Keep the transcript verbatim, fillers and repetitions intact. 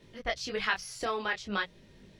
that she would have so much money.